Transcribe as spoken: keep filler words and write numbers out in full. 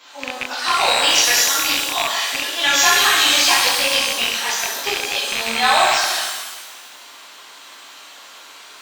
a couple of weeks for some people. You know, sometimes you just have to take it to be present. Look at it, melt